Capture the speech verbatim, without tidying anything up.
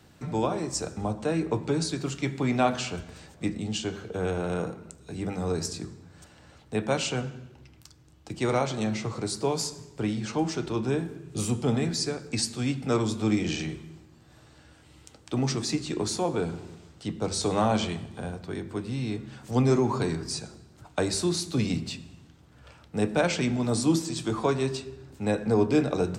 відбувається, Матей описує трошки по-інакше від інших е- євангелистів. Найперше, таке враження, що Христос, приїхавши туди, зупинився і стоїть на роздоріжжі. Тому що всі ті особи, ті персонажі е- тої події, вони рухаються, а Ісус стоїть. Найперше йому назустріч виходять не, не один, але